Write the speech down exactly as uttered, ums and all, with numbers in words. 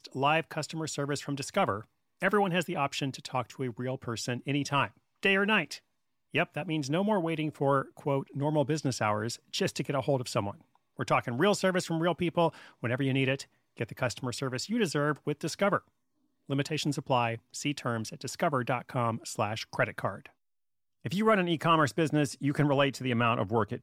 live customer service from Discover, everyone has the option to talk to a real person anytime, day or night. Yep, that means no more waiting for, quote, normal business hours just to get a hold of someone. We're talking real service from real people whenever you need it. Get the customer service you deserve with Discover. Limitations apply. See terms at discover.com slash credit card. If you run an e-commerce business, you can relate to the amount of work it